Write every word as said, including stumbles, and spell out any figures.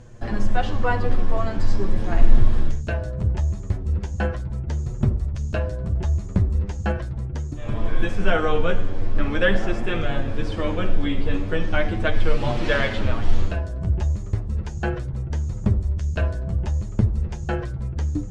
and a special binder component to solidify. This is our robot, and with our system and this robot we can print architecture multi-directionally.